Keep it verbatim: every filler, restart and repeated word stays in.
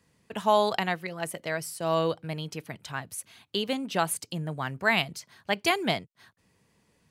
hole, and I've realized that there are so many different types, even just in the one brand, like Denman.